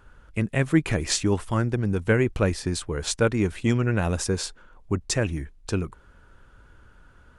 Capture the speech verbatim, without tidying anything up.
In every case, you'll find them in the very places where a study of human analysis would tell you to look.